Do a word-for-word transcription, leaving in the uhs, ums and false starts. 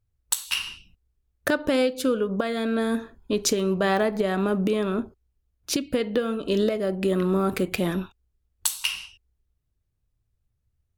Kapɛ chulu bayana i cheng bara jama biang chi pedong ilega gen mo keken.